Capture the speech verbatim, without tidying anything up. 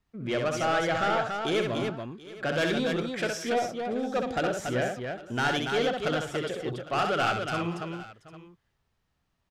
व्यवसायः एवं कदलीवृक्षस्य पूगफलस्य नारिकेलफलस्य च उत्पादनार्थं